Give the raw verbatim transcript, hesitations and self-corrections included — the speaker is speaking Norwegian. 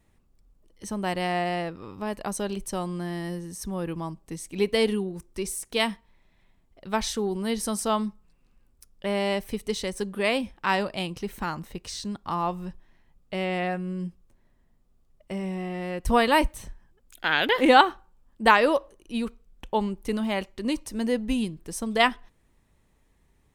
sånn der, hva heter, altså litt sånn uh, småromantiske, litt erotiske versjoner, sånn som uh, Fifty Shades of Grey er jo egentlig fanfiction av um, uh, Twilight. Er det? Ja, det er jo gjort om til noe helt nytt, men det begynte som det.